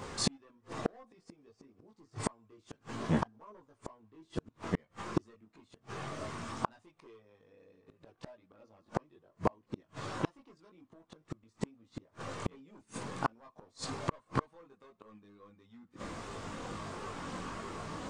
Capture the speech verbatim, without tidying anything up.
See them, all these things they're saying, what is the foundation? Yeah. And one of the foundation yeah. is education. And I think uh, Doctor Baraza has pointed about here. And I think it's very important to distinguish here a youth and workers. Prof, Prof, all the thought on the on the youth.